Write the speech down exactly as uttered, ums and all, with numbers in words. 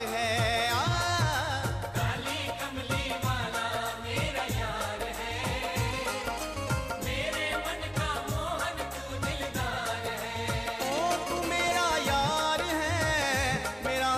है आ, काली कमली वाला मेरा यार है, मेरे मन का मोहन तू दिलदार है। ओ तू मेरा यार है, मेरा